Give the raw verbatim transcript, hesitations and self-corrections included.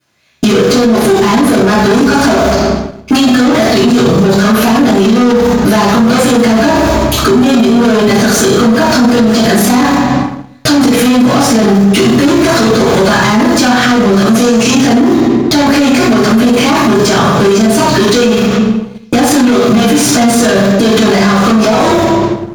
Dựa trên một vụ án về ma túy có thật, nghiên cứu đã tuyển dụng một thẩm phán là nghỉ hưu và công tố viên cao cấp, cũng như những người đã thực sự cung cấp thông tin cho cảnh sát. Thông dịch viên của Osland chuyển tiếp các thủ tục của tòa án cho hai bồi thẩm viên ký thính, trong khi các bồi thẩm viên khác được chọn từ danh sách cử tri. Giáo sư luật David Spencer từ trường đại học Công giáo